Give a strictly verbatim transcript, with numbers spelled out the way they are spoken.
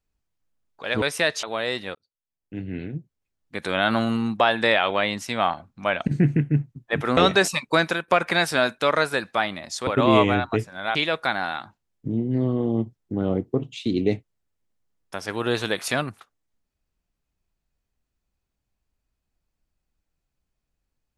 ¿Cuál es cuál decía chaguareños? Ujú. Que tuvieran un balde de agua ahí encima. Bueno, le pregunto dónde se encuentra el Parque Nacional Torres del Paine. Suecia, Europa, Oriente. Almacenar, Chile o Canadá. No, me voy por Chile. ¿Estás seguro de su elección?